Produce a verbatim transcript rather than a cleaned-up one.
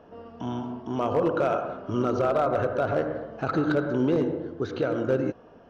माहौल का नज़ारा रहता है, हकीकत में उसके अंदर